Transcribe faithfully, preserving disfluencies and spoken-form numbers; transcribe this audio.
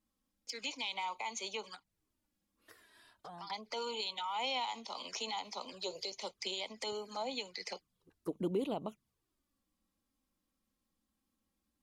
Chưa biết ngày nào các anh sẽ dừng ạ. Ờ. Còn anh Tư thì nói anh Thuận khi nào anh Thuận dừng tuyệt thực thì anh Tư mới dừng tuyệt thực. Cũng được biết là bắt